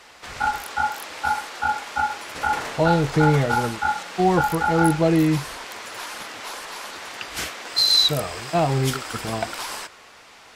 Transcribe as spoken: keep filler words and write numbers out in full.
Volume cleaning, I did four for everybody. So now we need to put on